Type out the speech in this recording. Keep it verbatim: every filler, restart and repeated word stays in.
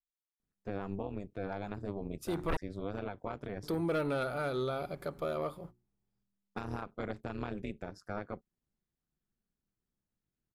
te dan vómito, te da ganas de vomitar. Sí, por... Si subes de la cuatro y así. Tumbran a, a la a capa de abajo. Ajá, pero están malditas. Cada capa.